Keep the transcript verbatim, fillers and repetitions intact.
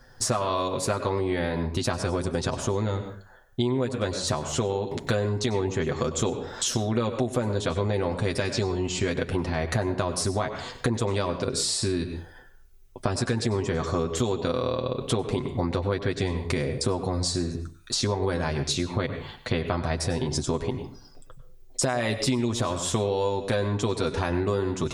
少时代公园地下社会这本小说呢？因为这本小说跟静文学有合作，除了部分的小说内容可以在静文学的平台看到之外，更重要的是，凡是跟静文学有合作的作品，我们都会推荐给制作公司，希望未来有机会可以翻拍成影视作品。在进入小说跟作者谈论主题